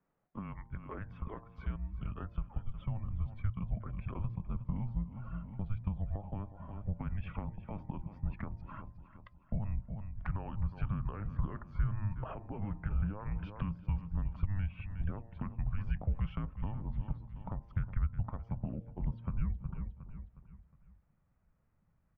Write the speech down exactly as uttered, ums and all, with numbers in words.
ähm, in Einzelaktien, in Einzelpositionen investiert, also eigentlich alles an der Börse, was ich da so mache, wobei nicht fast, fast alles, nicht ganz. Und, und genau, investiere in Einzelaktien, habe aber gelernt, dass das ein ziemlich, ja, halt ein Risikogeschäft, ne? Also du kannst Geld gewinnen, du kannst aber auch alles verlieren.